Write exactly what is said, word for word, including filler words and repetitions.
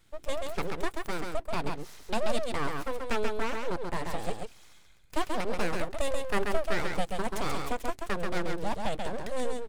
Tiến hành các và quyết định để nhiệt độ không tăng quá một độ rưỡi. Các lãnh đạo công ty còn phải việc hỗ trợ cho các cộng đồng dễ bị tổn thương